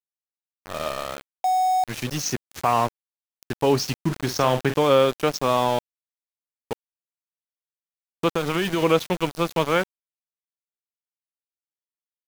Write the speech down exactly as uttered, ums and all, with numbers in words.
Euh, je me suis dit, c'est enfin, c'est pas aussi cool que ça en prétend. Euh, tu vois, ça. En... Toi, t'as jamais eu de relation comme ça sur Internet?